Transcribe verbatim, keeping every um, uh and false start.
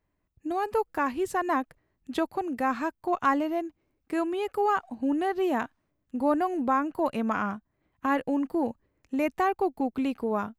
ᱱᱚᱶᱟ ᱫᱚ ᱠᱟᱺᱦᱤᱥ ᱟᱱᱟᱜ ᱡᱚᱠᱷᱚᱱ ᱜᱟᱦᱟᱠ ᱠᱚ ᱟᱞᱮᱨᱮᱱ ᱠᱟᱹᱢᱤᱭᱟᱹ ᱠᱚᱣᱟᱜ ᱦᱩᱱᱟᱹᱨ ᱨᱮᱭᱟᱜ ᱜᱚᱱᱚᱝ ᱵᱟᱝ ᱠᱚ ᱮᱢᱟᱜᱼᱟ ᱟᱨ ᱩᱱᱠᱩ ᱞᱮᱛᱟᱲ ᱠᱚ ᱠᱩᱠᱞᱤ ᱠᱚᱣᱟ ᱾